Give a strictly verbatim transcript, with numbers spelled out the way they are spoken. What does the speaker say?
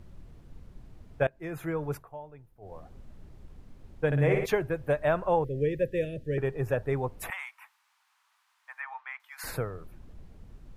that Israel was calling for. The nature, that the M O, the way that they operated is that they will take and they will make you serve.